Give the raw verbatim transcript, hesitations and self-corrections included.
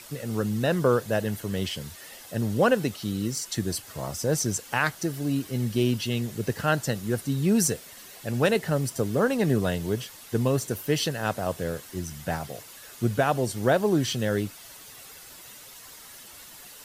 and remember that information. And one of the keys to this process is actively engaging with the content. You have to use it. And when it comes to learning a new language, the most efficient app out there is Babbel. With Babbel's revolutionary